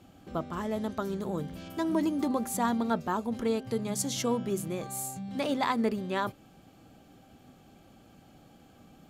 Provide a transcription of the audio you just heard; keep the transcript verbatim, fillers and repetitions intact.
Papala ng Panginoon nang muling dumagsa ang mga bagong proyekto niya sa show business. Nailaan na rin niya